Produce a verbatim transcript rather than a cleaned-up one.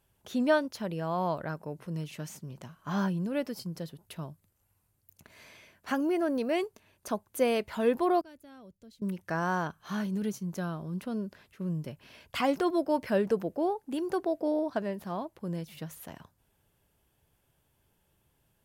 김현철이요 라고 보내주셨습니다. 아, 이 노래도 진짜 좋죠. 박민호님은 적재 별 보러 가자 어떠십니까? 아, 이 노래 진짜 엄청 좋은데. 달도 보고 별도 보고 님도 보고 하면서 보내주셨어요.